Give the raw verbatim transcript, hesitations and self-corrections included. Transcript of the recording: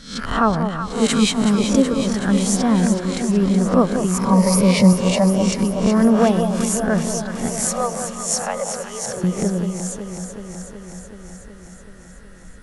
power, which we shall find difficult to understand to read in a book. These conversations which are made to be borne away and dispersed, like smoke by the breeze of the